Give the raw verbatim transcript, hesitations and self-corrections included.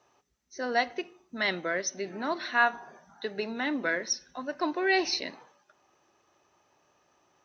Selected members did not have to be members of the corporation.